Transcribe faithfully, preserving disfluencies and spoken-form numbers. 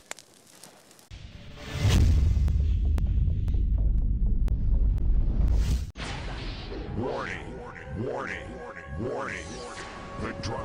Warning, warning, warning, warning. The drone